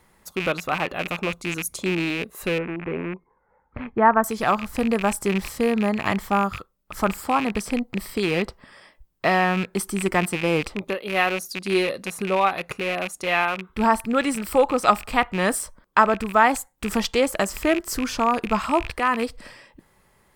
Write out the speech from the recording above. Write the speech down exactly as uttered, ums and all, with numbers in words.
drüber. Das war halt einfach noch dieses Teenie-Film-Ding. Ja, was ich auch finde, was den Filmen einfach von vorne bis hinten fehlt, ähm, ist diese ganze Welt. Ja, dass du dir das Lore erklärst, ja. Du hast nur diesen Fokus auf Katniss, aber du weißt, du verstehst als Filmzuschauer überhaupt gar nicht,